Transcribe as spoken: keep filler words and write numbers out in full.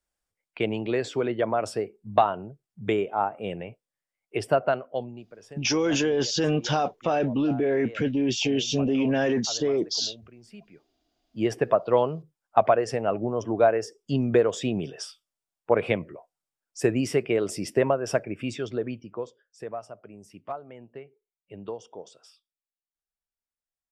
que en inglés suele llamarse ban, B A N, está tan omnipresente. Georgia is in top five blueberry producers in the United States. Como un principio. Y este patrón aparece en algunos lugares inverosímiles. Por ejemplo, se dice que el sistema de sacrificios levíticos se basa principalmente en dos cosas: